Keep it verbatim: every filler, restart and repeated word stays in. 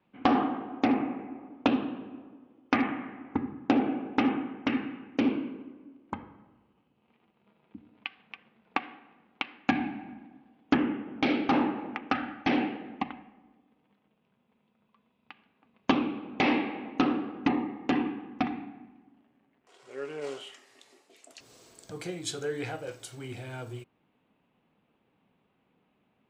There it is. Okay, so there you have it. We have the